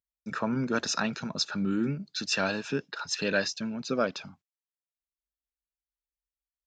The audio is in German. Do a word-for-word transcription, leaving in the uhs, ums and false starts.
Einkommen gehört das Einkommen aus Vermögen, Sozialhilfe, Transferleistungen und so weiter.